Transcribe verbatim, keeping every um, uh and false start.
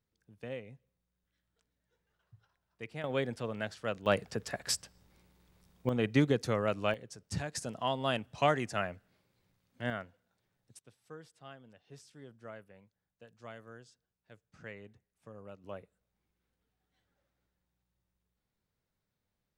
They, they can't wait until the next red light to text. When they do get to a red light, it's a text and online party time. Man, it's the first time in the history of driving that drivers have prayed for a red light.